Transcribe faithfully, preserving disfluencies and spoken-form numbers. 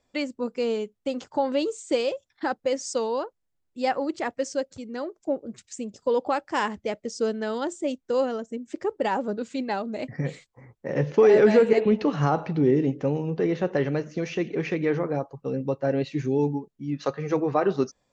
isso, porque tem que convencer a pessoa, e a, a pessoa que não, tipo assim, que colocou a carta e a pessoa não aceitou, ela sempre fica brava no final, né? É, foi, é, eu joguei é... muito rápido ele, então não peguei estratégia, mas assim, eu cheguei, eu cheguei a jogar, porque eu lembro que botaram esse jogo, e só que a gente jogou vários outros.